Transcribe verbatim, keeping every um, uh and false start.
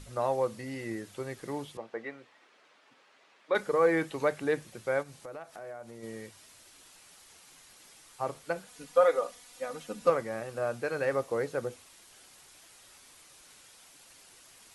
نعوض بيه توني كروس، محتاجين باك رايت وباك ليفت فاهم، فلا يعني حرف نفس الدرجة، يعني مش الدرجة، يعني احنا عندنا لعيبة كويسة بس